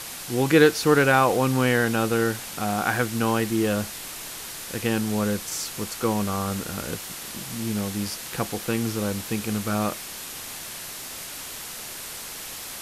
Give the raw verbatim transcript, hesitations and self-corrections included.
we'll get it sorted out one way or another. Uh, I have no idea, again, what it's what's going on. Uh, if, you know, these couple things that I'm thinking about